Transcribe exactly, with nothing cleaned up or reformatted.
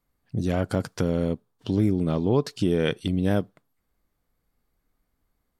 Я как-то плыл на лодке, и меня